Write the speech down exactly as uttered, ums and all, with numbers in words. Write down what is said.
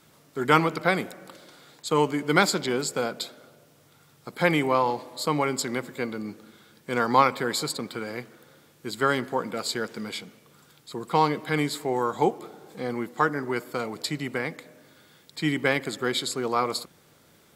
They're done with the penny. So the, the message is that a penny, while somewhat insignificant in, in our monetary system today, is very important to us here at the Mission. So we're calling it Pennies for Hope, and we've partnered with, uh, with T D Bank. T D Bank has graciously allowed us to